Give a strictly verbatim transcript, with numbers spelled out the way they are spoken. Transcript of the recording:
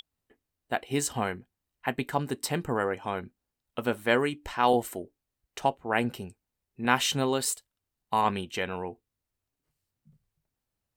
that his home had become the temporary home of a very powerful, top-ranking nationalist army general.